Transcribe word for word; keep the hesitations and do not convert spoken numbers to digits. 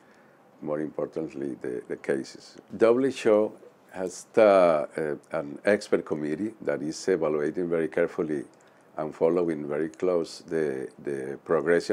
more importantly, the, the cases. W H O has uh, uh, an expert committee that is evaluating very carefully and following very close the, the progression